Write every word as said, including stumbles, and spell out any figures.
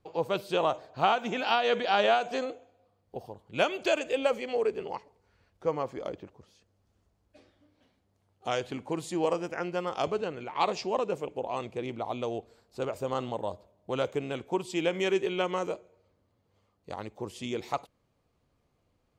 وفسر هذه الآية بآيات أخرى لم ترد إلا في مورد واحد كما في آية الكرسي. آية الكرسي وردت عندنا أبدا، العرش ورد في القرآن الكريم لعله سبع ثمان مرات، ولكن الكرسي لم يرد إلا ماذا؟ يعني كرسي الحق.